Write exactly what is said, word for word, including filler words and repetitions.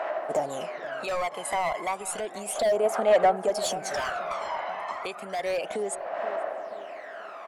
오더니 여호와께서 라기스를 이스라엘의 손에 넘겨주신지라. 이튿날에 그